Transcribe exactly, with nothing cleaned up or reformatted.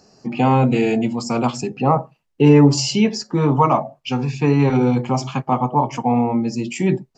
bien, les niveaux salaires, c'est bien. Et aussi parce que, voilà, j'avais fait euh, classe préparatoire durant mes études.